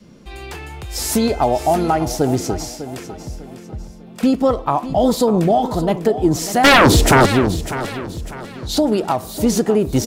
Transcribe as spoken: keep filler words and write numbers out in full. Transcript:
See our online services. People are also more connected in cells through Zoom. So we are physically distanced.